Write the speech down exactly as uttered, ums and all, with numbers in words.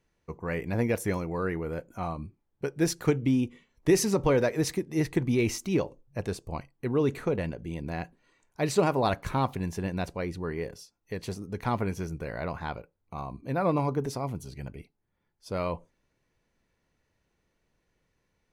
so great. And I think that's the only worry with it. Um, but this could be, this is a player that this could, this could be a steal at this point. It really could end up being that. I just don't have a lot of confidence in it, and that's why he's where he is. It's just the confidence isn't there. I don't have it. Um, and I don't know how good this offense is going to be. So